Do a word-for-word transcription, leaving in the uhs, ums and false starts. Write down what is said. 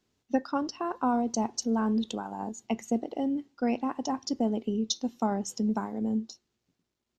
The Kondha are adept land dwellers, exhibiting greater adaptability to the forest environment.